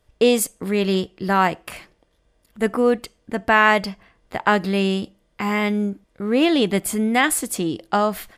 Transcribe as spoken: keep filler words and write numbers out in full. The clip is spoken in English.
is really like. The good, the bad, the ugly, and really the tenacity of